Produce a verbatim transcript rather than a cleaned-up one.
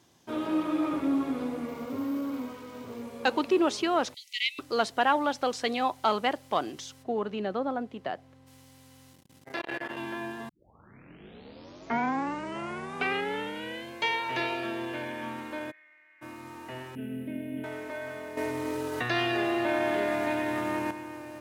A continuació, escoltarem les paraules del senyor Albert Pons, coordinador de l'entitat.